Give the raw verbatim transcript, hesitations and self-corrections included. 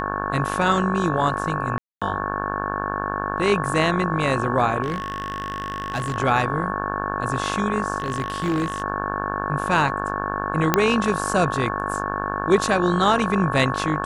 and found me wanting in the mall. They examined me as a rider, as a driver, as a shootist, as a cueist, in fact, in a range of subjects which I will not even venture to